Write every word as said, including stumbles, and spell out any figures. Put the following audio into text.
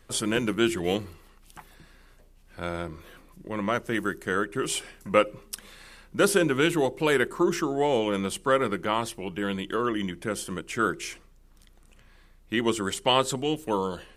As an individual, uh, one of my favorite characters, but this individual played a crucial role in the spread of the gospel during the early New Testament church. He was responsible for